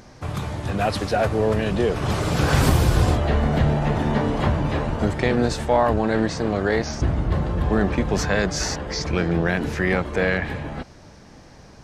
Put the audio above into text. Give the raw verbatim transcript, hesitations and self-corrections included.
And that's exactly what we're going to do. We've came this far, won every single race. We're in people's heads, just living rent-free up there.